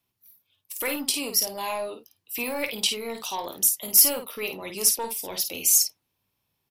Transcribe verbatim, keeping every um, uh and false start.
Frame tubes allow fewer interior columns and so create more usable floor space.